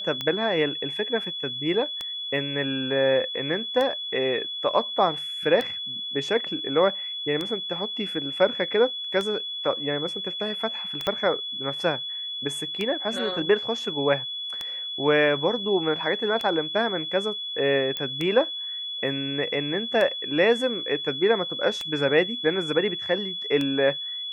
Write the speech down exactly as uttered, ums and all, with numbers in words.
تتبلها. هي الفكرة في التتبيلة ان ال ان انت آه، تقطع الفراخ بشكل اللي هو يعني مثلا تحطي في الفرخة كده كذا ت- يعني مثلا تفتحي فتحة في الفرخة بنفسها بالسكينة بحيث ان اه. التتبيلة تخش جواها. وبرضو من الحاجات اللي انا اتعلمتها من كذا آه، تتبيلة ان ان انت لازم التتبيله ما تبقاش بزبادي، لان الزبادي بتخلي